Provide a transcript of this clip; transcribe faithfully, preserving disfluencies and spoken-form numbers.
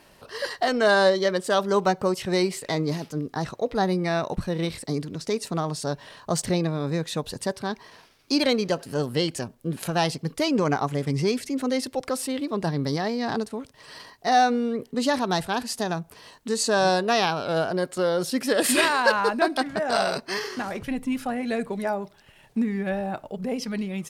En uh, jij bent zelf loopbaancoach geweest en je hebt een eigen opleiding uh, opgericht en je doet nog steeds van alles uh, als trainer van workshops, et cetera. Iedereen die dat wil weten, verwijs ik meteen door naar aflevering zeventien van deze podcastserie, want daarin ben jij uh, aan het woord. Um, dus jij gaat mij vragen stellen. Dus uh, nou ja, uh, Annette, uh, succes. Ja, dankjewel. Nou, ik vind het in ieder geval heel leuk om jou nu uh, op deze manier iets